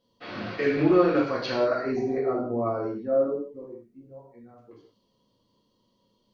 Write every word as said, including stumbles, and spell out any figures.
El muro de la fachada es de almohadillado florentino en ambos pisos.